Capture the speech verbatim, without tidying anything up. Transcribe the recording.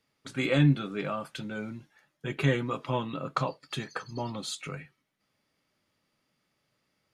At the end of the afternoon they came upon a Coptic monastery.